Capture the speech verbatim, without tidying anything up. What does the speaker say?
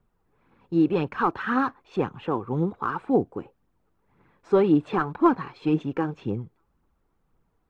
以便靠它享受荣华富贵，所以强迫他学习钢琴。